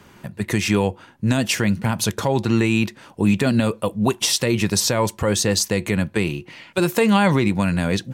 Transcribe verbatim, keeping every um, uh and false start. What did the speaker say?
because you're nurturing perhaps a colder lead, or you don't know at which stage of the sales process they're going to be. But the thing I really want to know is,